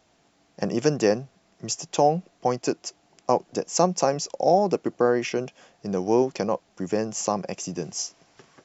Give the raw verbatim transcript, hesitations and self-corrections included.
and even then Mister Tong pointed out that sometimes all the preparation in the world cannot prevent some accidents